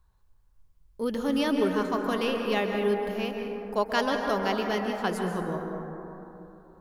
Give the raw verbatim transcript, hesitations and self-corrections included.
উধনীয়া বুঢ়াসকলে ইয়াৰ বিৰুদ্ধে কঁকালত টঙালি বান্ধি সাজু হব